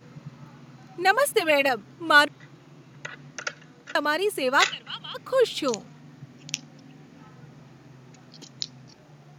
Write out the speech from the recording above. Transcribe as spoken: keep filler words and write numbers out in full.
નમસ્તે મેડમ, મારું તમારી સેવા કરવામાં ખુશ છું.